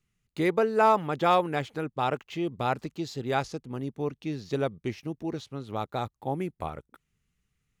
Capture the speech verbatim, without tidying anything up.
Cable Lamjao national park چھِ بھارتٕ کِس رِیاست منی پوٗر کِس ضلعہٕ بِشنُو پوٗرَس منٛز واقعہ اکھ قومی پارک۔